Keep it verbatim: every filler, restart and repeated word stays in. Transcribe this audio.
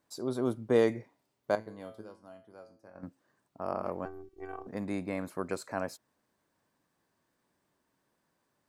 it was it was big back in you know two thousand nine, two thousand ten, uh, when you know indie games were just kind of